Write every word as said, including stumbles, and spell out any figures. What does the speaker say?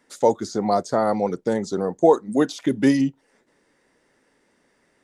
focusing my time on the things that are important, which could be